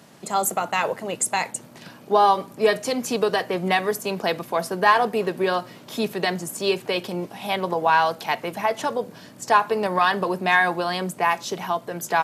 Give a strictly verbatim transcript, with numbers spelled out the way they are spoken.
Tell us about that. What can we expect? Well, you have Tim Tebow that they've never seen play before, so that'll be the real key for them to see if they can handle the Wildcat. They've had trouble stopping the run, but with Mario Williams, that should help them stop